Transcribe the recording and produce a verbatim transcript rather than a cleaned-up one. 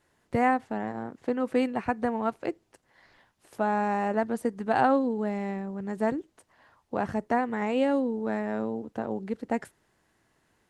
بتاع، ففين وفين لحد ما وافقت. فلبست بقى و... ونزلت واخدتها معايا و... وت- وجبت تاكسي.